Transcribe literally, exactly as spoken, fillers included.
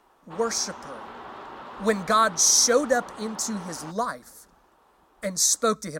worshiper when God showed up into his life and spoke to him.